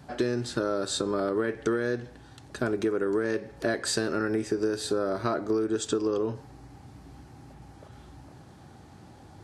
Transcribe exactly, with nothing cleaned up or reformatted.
in uh, some uh, red thread, kind of give it a red accent underneath of this uh, hot glue just a little.